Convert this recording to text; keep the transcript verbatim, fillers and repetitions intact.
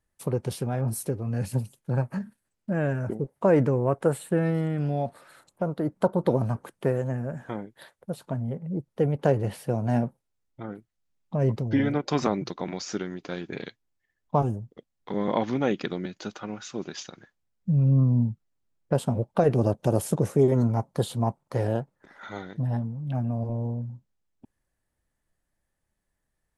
それてしまいますけどね。ええ、北海道、私もちゃんと行ったことがなくてね、はい。確かに行ってみたいですよね。はい。北海冬の道。登山とかもするみたいで、はい。あ危ないけどめっちゃ楽しそうでしたね。うん。確かに北海道だったらすぐ冬になってしまって、はい。ね、あの